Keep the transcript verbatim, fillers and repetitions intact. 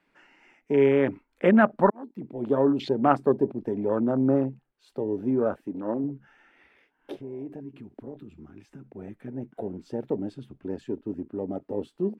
Ε, ένα πρότυπο για όλους εμάς τότε που τελειώναμε στο Οδείο Αθηνών, και ήταν και ο πρώτος μάλιστα που έκανε κονσέρτο μέσα στο πλαίσιο του διπλώματός του